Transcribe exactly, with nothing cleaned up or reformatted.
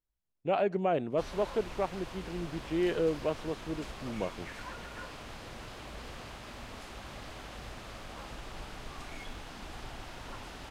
Na, allgemein, was, was könnte ich machen mit niedrigem Budget? Äh, was, was würdest du machen?